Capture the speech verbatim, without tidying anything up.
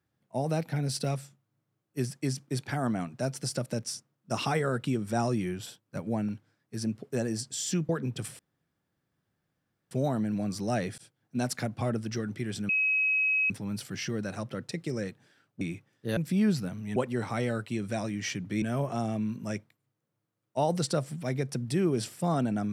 all that kind of stuff is is is paramount. That's the stuff that's the hierarchy of values that one is imp- that is super important to f- form in one's life, and that's kind of part of the Jordan Peterson influence for sure that helped articulate. We yeah. confuse them. You know, what your hierarchy of values should be. You know, um, like all the stuff I get to do is fun, and I'm